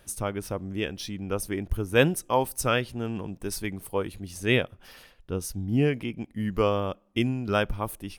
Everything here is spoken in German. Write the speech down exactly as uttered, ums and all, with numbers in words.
Des Tages haben wir entschieden, dass wir in Präsenz aufzeichnen und deswegen freue ich mich sehr, dass mir gegenüber in Leibhaftigkeit